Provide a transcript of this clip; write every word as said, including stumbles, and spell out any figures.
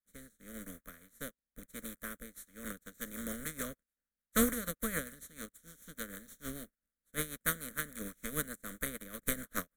天使用乳白色，不建议搭配使用的则是柠檬绿哦。周六的贵人是有知识的人事物，所以当你和有学问的长辈聊天好，